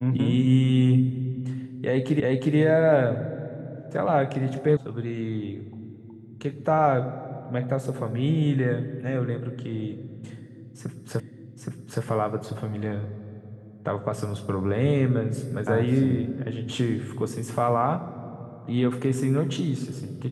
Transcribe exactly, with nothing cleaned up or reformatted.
Uhum. E, e aí queria, aí queria, sei lá, queria te perguntar sobre o que que tá, como é que tá a sua família, né? Eu lembro que você, você, você você falava de sua família tava passando uns problemas, mas Ah, sim. aí a gente ficou sem se falar e eu fiquei sem notícia, assim. O que